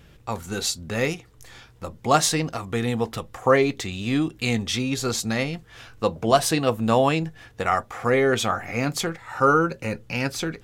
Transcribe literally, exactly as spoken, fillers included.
of this day, the blessing of being able to pray to you in Jesus' name, the blessing of knowing that our prayers are answered, heard, and answered